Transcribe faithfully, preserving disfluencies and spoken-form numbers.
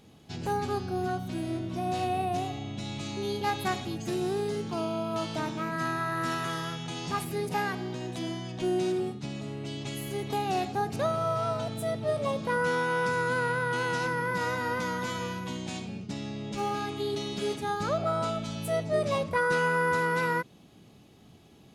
遠くを踏んで宮崎空港からバスさんじゅっぷんスケート場潰れたボーディング場も潰れた